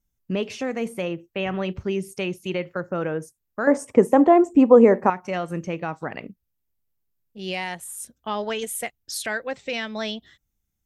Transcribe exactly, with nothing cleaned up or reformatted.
make sure they say, family, please stay seated for photos first, because sometimes people hear cocktails and take off running. Yes. Always start with family.